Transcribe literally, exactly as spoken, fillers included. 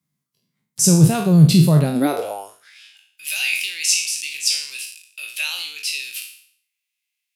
So without going too far down the rabbit hole, value theory seems to be concerned with evaluative